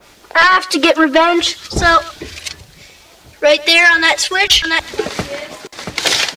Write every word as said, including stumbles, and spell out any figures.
I have to get revenge, so right there on that switch, on that